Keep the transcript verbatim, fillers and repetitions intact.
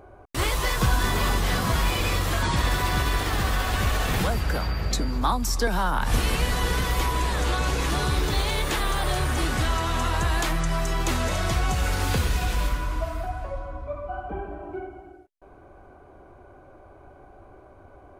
Welcome to Monster High.